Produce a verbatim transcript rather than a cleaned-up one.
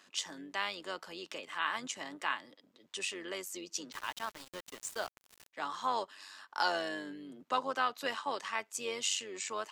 承担一个可以给他安全感，就是类似于警察这样的一个角色。然后嗯，包括到最后他揭示说他